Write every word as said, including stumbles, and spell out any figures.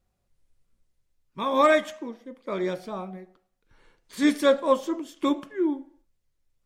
Mám horečku, šeptal Jasánek. Třicet osm stupňů.